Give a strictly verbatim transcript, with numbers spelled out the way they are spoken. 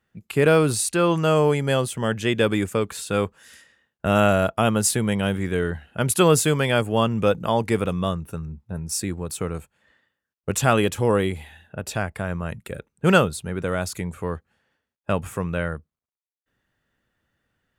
Kiddos, still no emails from our J W folks, so uh, I'm assuming I've either... I'm still assuming I've won, but I'll give it a month and, and see what sort of retaliatory attack I might get. Who knows? Maybe they're asking for help from their